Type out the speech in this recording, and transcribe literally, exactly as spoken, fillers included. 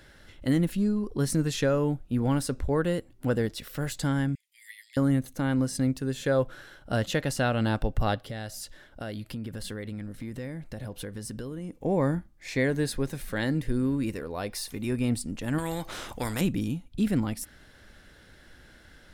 And then if you listen to the show, you want to support it, whether it's your first time or your millionth time listening to the show, uh, check us out on Apple Podcasts. Uh, you can give us a rating and review there. That helps our visibility. Or share this with a friend who either likes video games in general or maybe even likes